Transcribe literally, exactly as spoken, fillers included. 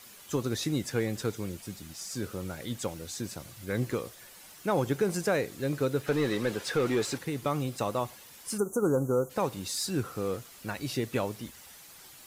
做这个心理测验，测出你自己适合哪一种的市场人格。那我觉得更是在人格的分裂里面的策略，是可以帮你找到这个这个人格到底适合哪一些标的。